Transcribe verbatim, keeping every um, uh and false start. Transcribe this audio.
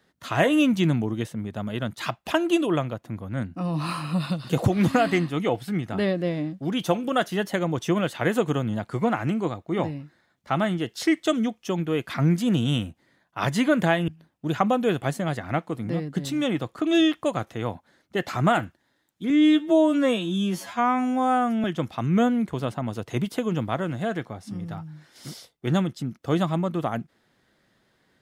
다행인지는 모르겠습니다만 이런 자판기 논란 같은 거는 어. 이렇게 공론화된 적이 없습니다. 네네. 우리 정부나 지자체가 뭐 지원을 잘해서 그러느냐 그건 아닌 것 같고요. 네. 다만 이제 칠 점 육 정도의 강진이 아직은 다행히 우리 한반도에서 발생하지 않았거든요. 네네. 그 측면이 더 클 것 같아요. 근데 다만 일본의 이 상황을 좀 반면교사 삼아서 대비책은 좀 마련을 해야 될 것 같습니다. 음. 왜냐하면 지금 더 이상 한반도도 안